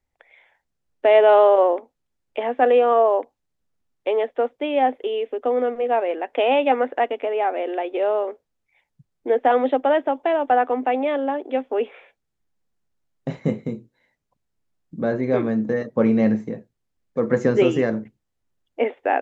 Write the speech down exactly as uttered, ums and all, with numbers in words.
Pero ella salió en estos días y fui con una amiga a verla, que ella más la que quería verla. Yo no estaba mucho por eso, pero para acompañarla yo fui. Básicamente por inercia, por presión Sí, social. exacto.